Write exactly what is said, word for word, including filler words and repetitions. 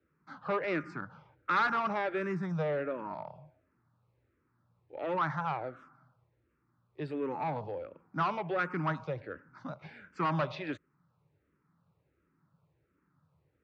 Her answer, I don't have anything there at all. Well, all I have is a little olive oil. Now, I'm a black and white thinker. So I'm like, she just